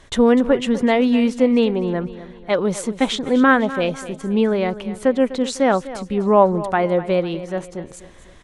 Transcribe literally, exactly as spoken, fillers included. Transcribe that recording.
tone which was now used in naming them, it was sufficiently manifest that Amelia considered herself to be wronged by their very existence.